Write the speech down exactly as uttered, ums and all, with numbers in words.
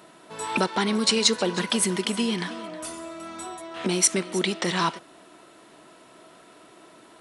बप्पा ने मुझे ये जो पल भर की जिंदगी दी है ना, मैं इसमें पूरी तरह आप